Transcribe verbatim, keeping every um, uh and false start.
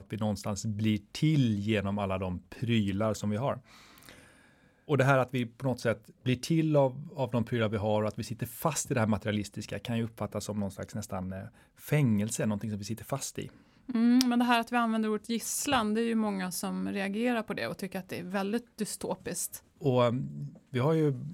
vi någonstans blir till genom alla de prylar som vi har. Och det här att vi på något sätt blir till av, av de prylar vi har och att vi sitter fast i det här materialistiska kan ju uppfattas som någon slags nästan fängelse, någonting som vi sitter fast i. Mm, men det här att vi använder ordet gisslan, det är ju många som reagerar på det och tycker att det är väldigt dystopiskt. Och vi har ju